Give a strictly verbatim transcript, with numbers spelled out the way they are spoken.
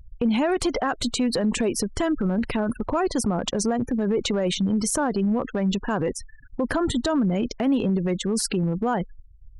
Inherited aptitudes and traits of temperament count for quite as much as length of habituation in deciding what range of habits will come to dominate any individual's scheme of life.